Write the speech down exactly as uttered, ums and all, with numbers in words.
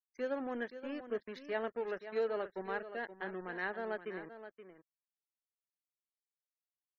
Del monestir propiciant la població de la comarca anomenada la Tinent.